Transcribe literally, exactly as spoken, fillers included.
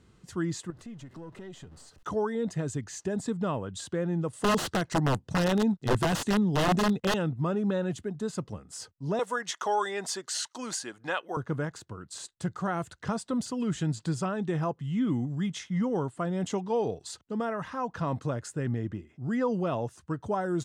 Three strategic locations. Corient has extensive knowledge spanning the full spectrum of planning, investing, lending, and money management disciplines. Leverage Corient's exclusive network of experts to craft custom solutions designed to help you reach your financial goals, no matter how complex they may be. Real wealth requires